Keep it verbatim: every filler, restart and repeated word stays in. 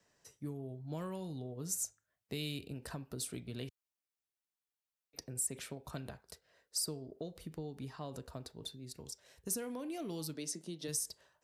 Your moral laws, they encompass regulation and sexual conduct. So all people will be held accountable to these laws. The ceremonial laws are basically just